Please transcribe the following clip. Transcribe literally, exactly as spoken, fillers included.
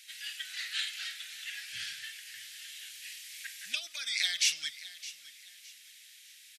Nobody actually